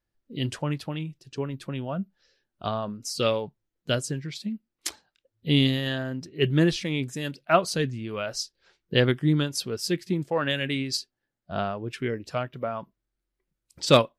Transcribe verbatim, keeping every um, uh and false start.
in twenty twenty to twenty twenty-one. Um, so that's interesting. And administering exams outside the U S, they have agreements with sixteen foreign entities, uh, which we already talked about. So